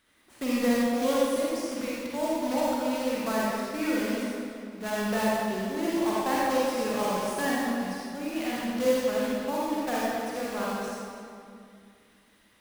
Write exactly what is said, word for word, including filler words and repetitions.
Freedom seems to be told more clearly by experience than that the will or faculty of assent is free and different from the faculty of us.